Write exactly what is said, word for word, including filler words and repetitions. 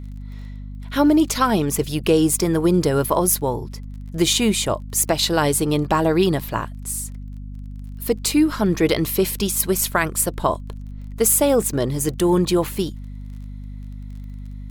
How many times have you gazed in the window of Oswald, the shoe shop specialising in ballerina flats? For two hundred fifty Swiss francs a pop, the salesman has adorned your feet